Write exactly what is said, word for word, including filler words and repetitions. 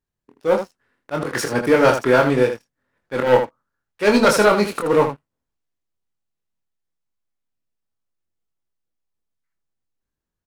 tanto que se metieron a las pirámides. Pero, ¿qué vino a hacer a México, bro?